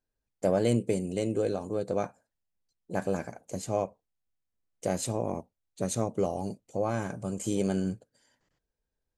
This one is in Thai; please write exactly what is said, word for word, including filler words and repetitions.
แต่ว่าเล่นเป็นเล่นด้วยร้องด้วยแต่ว่าหลักๆอ่ะจะชอบจะชอบจะชอบร้องเพราะว่าบางทีมัน